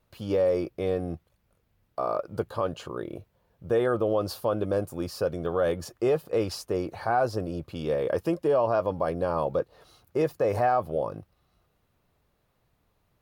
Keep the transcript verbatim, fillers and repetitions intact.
P A in uh, the country. They are the ones fundamentally setting the regs. If a state has an E P A, I think they all have them by now, but if they have one,